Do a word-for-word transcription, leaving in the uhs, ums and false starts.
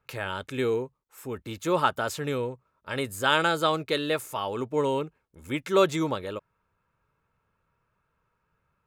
खेळांतल्यो फटीच्यो हातासण्यो आनी जाणा जावन केल्ले फाऊल पळोवन विटलो जीव म्हागेलो.